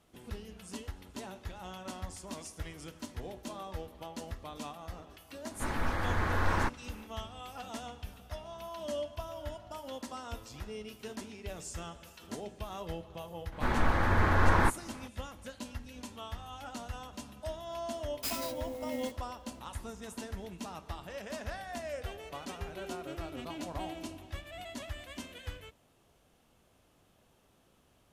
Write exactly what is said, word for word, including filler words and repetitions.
Frânze, ia cara s-o strânză. Opa, opa, opa, la că-ți inima. Opa, opa, opa, tinerică mireasa. Opa, opa, opa, să-mi bată inima. Opa, opa, opa, astăzi este nunta ta. He, he, he!